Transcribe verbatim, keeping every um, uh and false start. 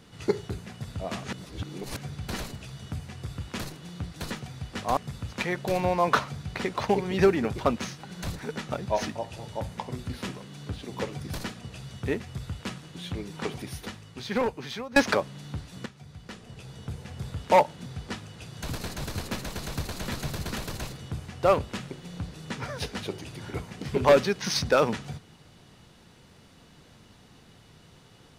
あ、蛍光のなんか蛍光緑のパンツあいつあああカルティストだ。後ろカルティスト。え、後ろにカルティスト。後ろ後ろですか。あ、ダウンちょっと言ってくれ魔術師ダウン。